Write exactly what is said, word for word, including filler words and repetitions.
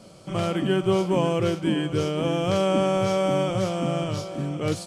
مرگ دوباره دیدم.